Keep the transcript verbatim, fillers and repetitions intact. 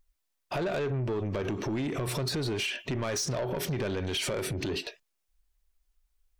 Alle Alben wurden bei Dupuis auf Französisch, die meisten auch auf Niederländisch veröffentlicht.